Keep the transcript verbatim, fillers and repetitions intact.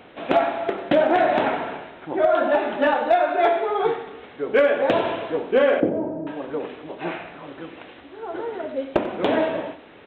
Come on. Yeah, yeah, yeah, yeah, come on. Go. Yeah. Go. Yeah. You want to go. Come on. Go. Go.